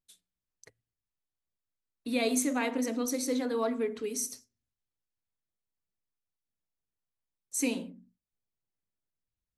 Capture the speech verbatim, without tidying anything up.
E aí você vai, por exemplo, não sei se você já leu Oliver Twist. Sim.